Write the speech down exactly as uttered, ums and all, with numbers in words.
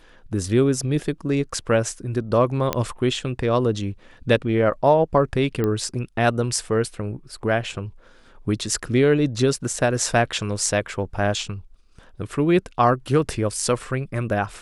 This view is mythically expressed in the dogma of Christian theology that we are all partakers in Adam's first transgression, which is clearly just the satisfaction of sexual passion, and through it are guilty of suffering and death.